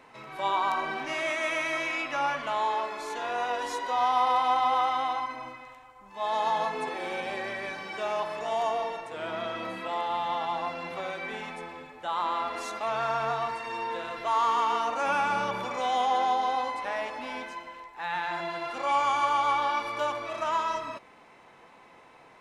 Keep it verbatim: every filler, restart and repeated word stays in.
Van Nederlandse stad, wat in de grote van gebied, daar schuilt de ware grootheid niet en krachtig brand.